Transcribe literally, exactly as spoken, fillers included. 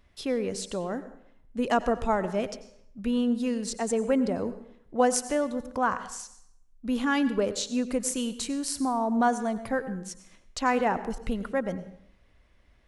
curious door, the upper part of it, being used as a window, was filled with glass, behind which you could see two small muslin curtains tied up with pink ribbon.